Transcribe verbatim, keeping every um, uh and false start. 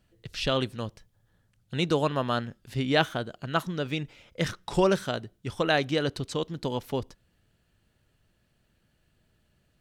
אפשר לבנות. אני דורון ממן, ויחד אנחנו נבין איך כל אחד יכול להגיע לתוצאות מטורפות.